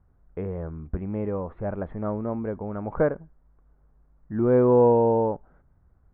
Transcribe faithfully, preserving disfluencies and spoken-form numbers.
eh, primero se ha relacionado un hombre con una mujer, luego